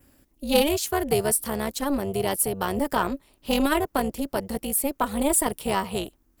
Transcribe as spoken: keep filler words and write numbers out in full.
येळेश्व़र देवस्थानाच्या मंदिराचे बांधकाम हेमाडपंथी पद्धतीचे पाहण्यासारखे आहे.